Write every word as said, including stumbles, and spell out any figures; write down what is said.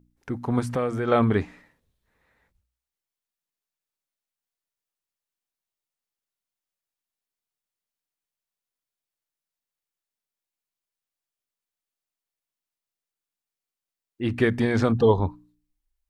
¿Tú cómo estás del hambre? ¿Y qué tienes antojo?